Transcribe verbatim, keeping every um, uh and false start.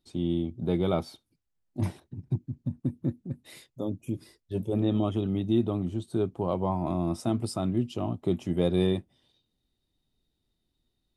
C'est dégueulasse. Donc, tu- je venais manger le midi, donc juste pour avoir un simple sandwich hein, que tu verrais